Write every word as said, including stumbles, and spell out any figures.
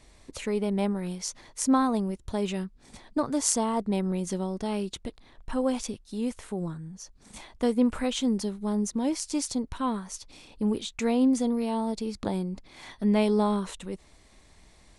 through their memories, smiling with pleasure, not the sad memories of old age, but poetic, youthful ones, those impressions of one's most distant past in which dreams and realities blend, and they laughed with